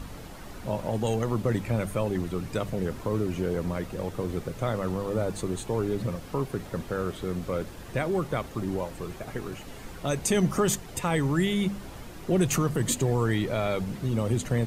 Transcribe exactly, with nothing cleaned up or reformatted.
Uh, although everybody kind of felt he was a, definitely a protege of Mike Elko's at the time. I remember that, so the story isn't a perfect comparison, but that worked out pretty well for the Irish. Uh, Tim, Chris Tyree, what a terrific story. Uh, you know, his trans